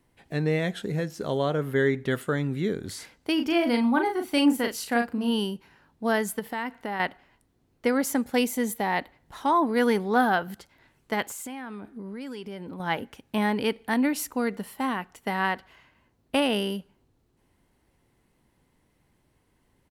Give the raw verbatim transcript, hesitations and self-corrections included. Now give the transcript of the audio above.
And they actually had a lot of very differing views. They did. And one of the things that struck me was the fact that there were some places that Paul really loved that Sam really didn't like. And it underscored the fact that, A,